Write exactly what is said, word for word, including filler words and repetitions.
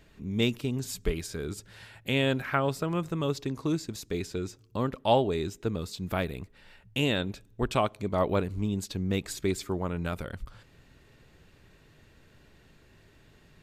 making spaces, and how some of the most inclusive spaces aren't always the most inviting. And we're talking about what it means to make space for one another.